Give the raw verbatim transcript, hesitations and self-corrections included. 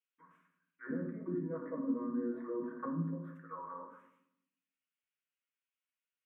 Lepiej być naplanowany jest lot w tamtą stronę.